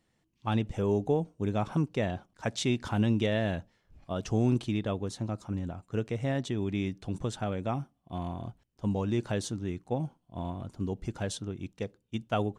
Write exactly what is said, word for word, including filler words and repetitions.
많이 배우고 우리가 함께 같이 가는 게 어, 좋은 길이라고 생각합니다. 그렇게 해야지 우리 동포 사회가 어, 더 멀리 갈 수도 있고 어, 더 높이 갈 수도 있게, 있다고